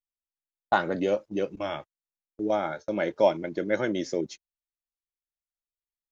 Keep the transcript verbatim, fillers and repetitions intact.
ต่างกันเยอะเยอะมากเพราะว่าสมัยก่อนมันจะไม่ค่อยมีโซเชียล